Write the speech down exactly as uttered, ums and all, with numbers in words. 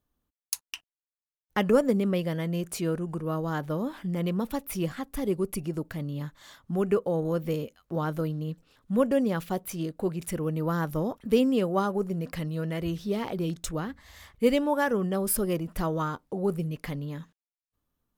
Andũ othe nĩ maigananĩtio rungu rwa watho na nĩ mabatiĩ hatarĩ gũtigithũkania mũndũ o wothe watho-inĩ. Mũndũ nĩ abatiĩ kũgitĩrwo nĩ watho thĩinĩ wa gũthinĩkanio na rĩhia rĩa itua rĩrĩ mũgarũ na ũcogeri ta wa gũthinĩkania.